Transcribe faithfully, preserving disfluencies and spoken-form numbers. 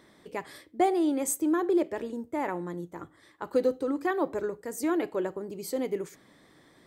bene inestimabile per l'intera umanità. Acquedotto lucano per l'occasione, con la condivisione dell'ufficio